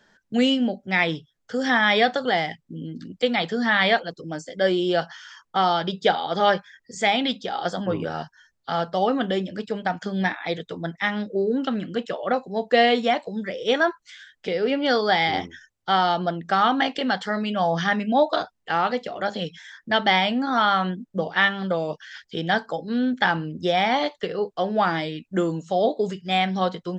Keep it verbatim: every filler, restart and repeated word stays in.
nguyên một ngày thứ hai á, tức là ừm, cái ngày thứ hai á là tụi mình sẽ đi ờ, đi chợ thôi. Sáng đi chợ xong rồi Ừ. ờ, ờ, tối mình đi những cái trung tâm thương mại rồi tụi mình ăn uống trong những cái chỗ đó cũng ok, giá cũng rẻ lắm. Kiểu giống như là Ừ. ờ, mình có mấy cái mà Terminal hai mươi mốt á, đó cái chỗ đó thì nó bán ờ, đồ ăn đồ thì nó cũng tầm giá kiểu ở ngoài đường phố của Việt Nam thôi, thì tôi